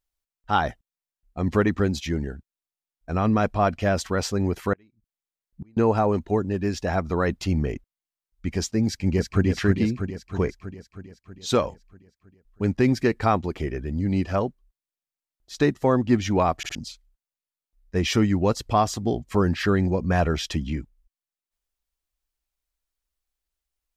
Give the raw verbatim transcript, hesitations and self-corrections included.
Hi, I'm Freddie Prinze Junior, and on my podcast, Wrestling with Freddie, we know how important it is to have the right teammate, because things can get pretty tricky quick. So, when things get complicated and you need help, State Farm gives you options. They show you what's possible for ensuring what matters to you.